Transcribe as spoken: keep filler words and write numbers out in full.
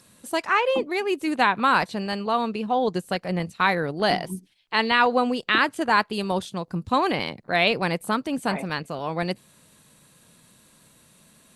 It's like, I didn't really do that much. And then lo and behold, it's like an entire list. Mm-hmm. And now when we add to that the emotional component, right? When it's something sentimental right. or when it's